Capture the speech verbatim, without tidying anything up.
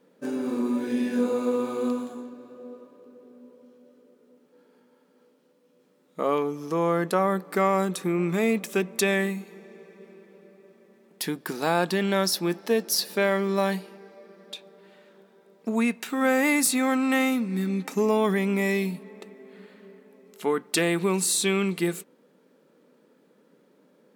O Lord our God, who made the day to gladden us with its fair light, we praise your name, imploring aid, for day will soon give